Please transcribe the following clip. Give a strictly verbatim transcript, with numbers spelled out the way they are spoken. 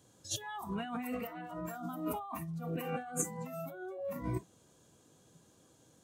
Chão é um regalo, é uma porta, é um pedaço de pão.